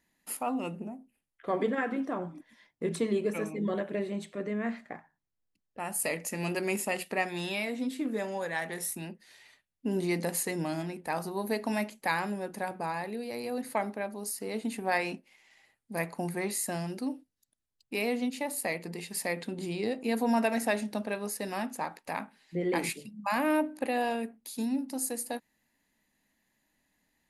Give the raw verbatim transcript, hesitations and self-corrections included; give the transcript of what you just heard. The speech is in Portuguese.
falando, né? Combinado, então. Eu te ligo essa Pronto. semana pra gente poder marcar. Tá certo. Você manda mensagem pra mim e a gente vê um horário assim, um dia da semana e tal. Eu vou ver como é que tá no meu trabalho e aí eu informo pra você. A gente vai, vai conversando e aí a gente acerta, deixa certo um dia e eu vou mandar mensagem então pra você no WhatsApp, tá? Acho Beleza. que lá pra quinta ou sexta